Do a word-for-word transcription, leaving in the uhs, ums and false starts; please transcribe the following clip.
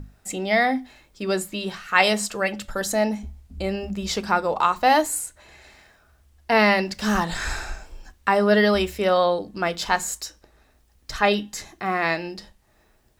Senior, he was the highest ranked person in the Chicago office. And God, I literally feel my chest tight, and